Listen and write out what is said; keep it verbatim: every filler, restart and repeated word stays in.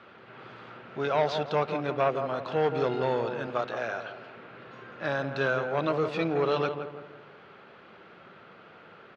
We're also talking about the microbial load in that air. And uh, one of the things we really